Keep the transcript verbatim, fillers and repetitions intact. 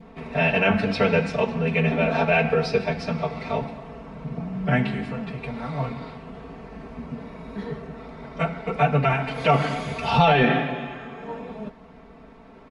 Uh, and I'm concerned that's ultimately going to have, have adverse effects on public health. Thank you for taking that on. At, at the back, Doug. Hi.